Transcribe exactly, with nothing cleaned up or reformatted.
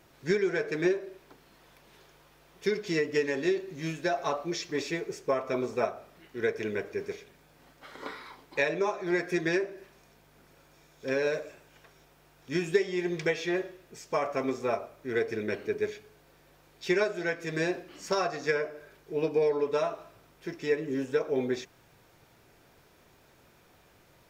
Gül üretimi Türkiye geneli yüzde altmış beşi Isparta'mızda üretilmektedir. Elma üretimi yüzde yirmi beşi Isparta'mızda üretilmektedir. Kiraz üretimi sadece Uluborlu'da Türkiye'nin yüzde on beşi.